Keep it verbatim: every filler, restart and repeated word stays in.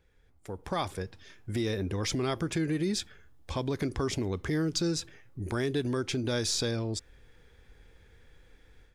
for profit via endorsement opportunities, public and personal appearances, branded merchandise sales,